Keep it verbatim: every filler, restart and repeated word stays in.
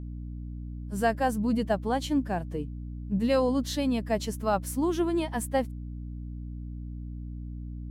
Заказ будет оплачен картой. Для улучшения качества обслуживания оставьте